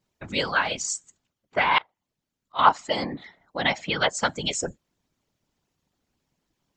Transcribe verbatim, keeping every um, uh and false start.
realized that often when I feel that something is a